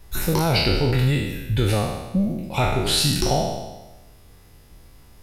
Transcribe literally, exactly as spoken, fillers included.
personnage de Robinet devint ou raccourci en